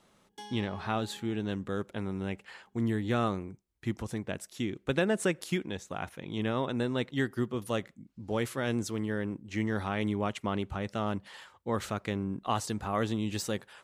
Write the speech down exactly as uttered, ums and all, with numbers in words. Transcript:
you know, how's food and then burp. And then like when you're young, people think that's cute. But then that's like cuteness laughing, you know? And then like your group of like boyfriends when you're in junior high and you watch Monty Python or fucking Austin Powers and you just like